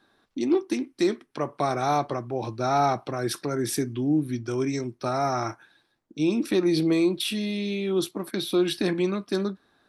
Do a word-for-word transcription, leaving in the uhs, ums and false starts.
e não tem tempo para parar, para abordar, para esclarecer dúvida, orientar. E, infelizmente, os professores terminam tendo